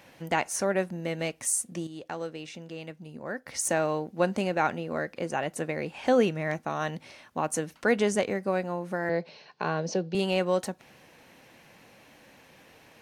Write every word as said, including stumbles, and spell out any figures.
that sort of mimics the elevation gain of New York. So one thing about New York is that it's a very hilly marathon, lots of bridges that you're going over. Um, so being able to